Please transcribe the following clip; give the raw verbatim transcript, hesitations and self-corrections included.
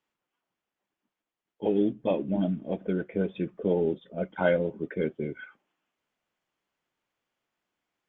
All but one of the recursive calls are tail recursive.